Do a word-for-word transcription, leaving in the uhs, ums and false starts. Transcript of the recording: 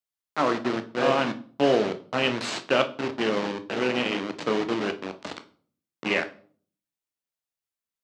How are you doing today? Oh, I'm full. I am stuffed with gills. Everything I ate was so delicious. Yeah.